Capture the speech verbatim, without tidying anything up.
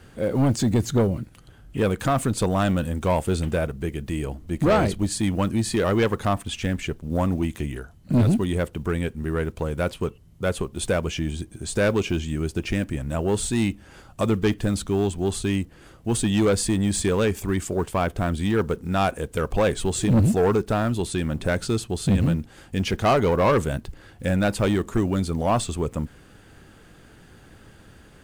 uh, once it gets going. Yeah, the conference alignment in golf isn't that a big a deal because right. we see one. We see we have a conference championship one week a year. And mm-hmm. That's where you have to bring it and be ready to play. That's what that's what establishes establishes you as the champion. Now we'll see other Big Ten schools. We'll see we'll see U S C and U C L A three, four, five times a year, but not at their place. We'll see them mm-hmm. in Florida at times. We'll see them in Texas. We'll see mm-hmm. them in, in Chicago at our event, and that's how you accrue wins and losses with them.